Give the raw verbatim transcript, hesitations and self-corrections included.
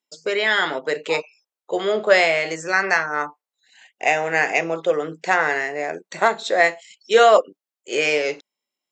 Speriamo perché comunque l'Islanda è una, è molto lontana in realtà, cioè io eh,